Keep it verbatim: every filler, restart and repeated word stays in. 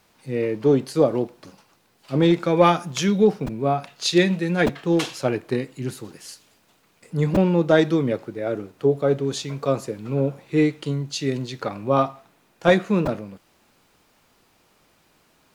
えー、ドイツはろっぷん、アメリカはじゅうごふんは遅延でないとされているそうです。日本の大動脈である東海道新幹線の平均遅延時間は台風などの